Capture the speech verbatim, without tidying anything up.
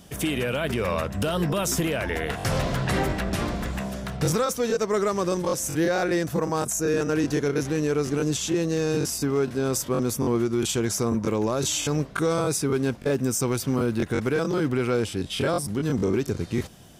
В эфире радио «Донбасс Реалии». Здравствуйте, это программа «Донбасс Реалии», информация, аналитика без линии разграничения. Сегодня с вами снова ведущий Александр Лащенко. Сегодня пятница, восьмое декабря, ну и в ближайший час будем говорить о таких